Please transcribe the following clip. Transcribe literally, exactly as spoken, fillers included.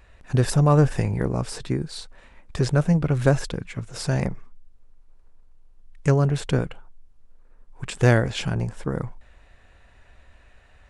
and if some other thing your love seduce, 'tis nothing but a vestige of the same, ill understood, which there is shining through.